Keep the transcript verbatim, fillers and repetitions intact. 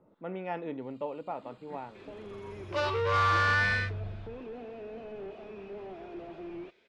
มันมีงานอื่นอยู่บนโต๊ะหรือเปล่าตอนที่วาง